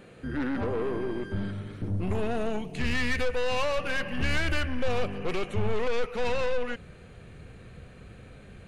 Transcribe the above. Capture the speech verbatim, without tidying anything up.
Nous qui des bras, des pieds, des mains, de tout le corps.